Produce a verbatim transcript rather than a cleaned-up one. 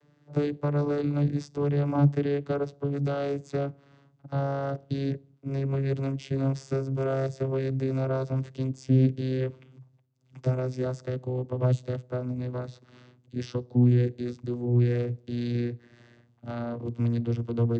І паралельно історія матері, яка розповідається, а, і неймовірним чином все збирається воєдино разом в кінці. І та розв'язка, яку ви побачите, я впевнений, вас і шокує, і здивує, і а, от мені дуже подобається.